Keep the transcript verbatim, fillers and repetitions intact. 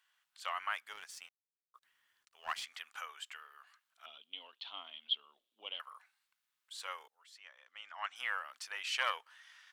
So I might go to see the Washington Post or uh, New York Times or whatever. So, or C I A. I mean, on here, on today's show,